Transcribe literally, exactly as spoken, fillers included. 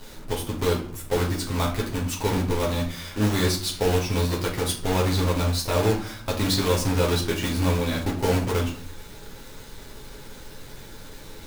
postupuje v politickom marketingu skorumpované uviesť spoločnosť do takého spolarizovaného stavu a tým si vlastne zabezpečiť znovu nejakú konkurenciu.